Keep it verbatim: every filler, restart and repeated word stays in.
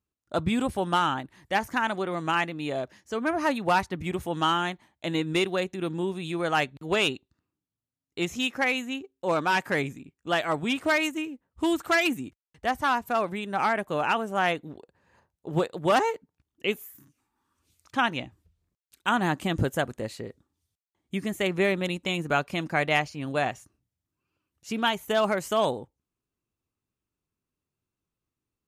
A Beautiful Mind. That's kind of what it reminded me of. So remember how you watched A Beautiful Mind and then midway through the movie, you were like, wait, is he crazy or am I crazy? Like, are we crazy? Who's crazy? That's how I felt reading the article. I was like, wh- what? It's Kanye. I don't know how Kim puts up with that shit. You can say very many things about Kim Kardashian West. She might sell her soul.